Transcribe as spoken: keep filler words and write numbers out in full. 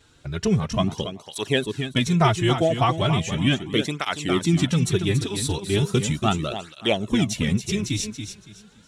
的重要窗口。昨天，北京大学光华管理学院、北京大学经济政策研究所联合举办了两会前经济